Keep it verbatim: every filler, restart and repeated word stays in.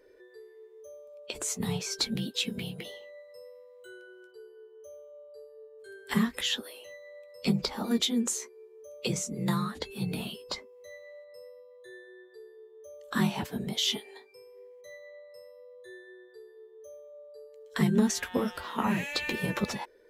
It's nice to meet you, Mimi. Actually, intelligence is not innate. I have a mission. I must work hard to be able to